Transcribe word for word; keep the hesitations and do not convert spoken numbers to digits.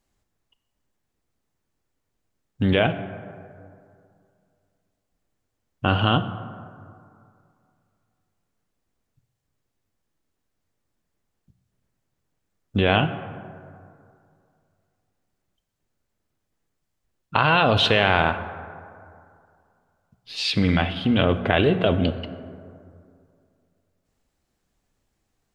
¿Ya? Ajá. ¿Ya? Ah, o sea, sí, me imagino, caleta, mu.